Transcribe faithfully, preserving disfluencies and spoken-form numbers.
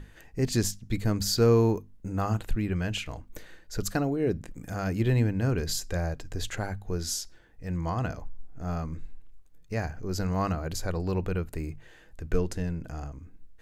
it just becomes so not three-dimensional. So it's kind of weird. Uh, you didn't even notice that this track was in mono. Um, yeah, it was in mono. I just had a little bit of the, the built-in um,